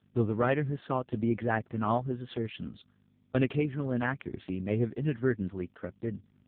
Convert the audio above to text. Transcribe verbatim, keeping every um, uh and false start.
though the writer has sought to be exact in all his assertions, an occasional inaccuracy may have inadvertently crept in.